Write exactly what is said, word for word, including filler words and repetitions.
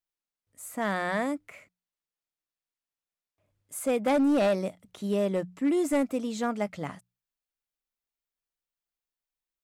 cinq. C'est Daniel qui est le plus intelligent de la classe.